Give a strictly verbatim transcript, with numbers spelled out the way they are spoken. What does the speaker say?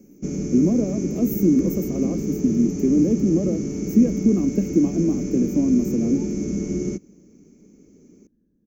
المرأة بتقسم القصص على عشر سنين، كمان هيك المرأة فيها تكون عم تحكي مع أمها على التليفون مثلا